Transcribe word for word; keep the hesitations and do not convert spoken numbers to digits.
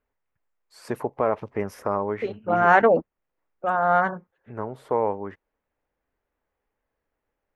Se você for parar para pensar hoje em Sim, dia, claro, claro. não só hoje